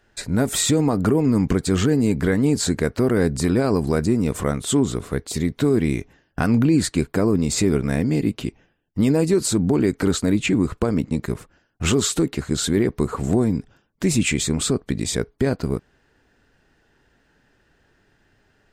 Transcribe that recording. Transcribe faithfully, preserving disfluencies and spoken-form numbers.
На всем огромном протяжении границы, которая отделяла владения французов от территории английских колоний Северной Америки, не найдется более красноречивых памятников жестоких и свирепых войн тысяча семьсот пятьдесят пятого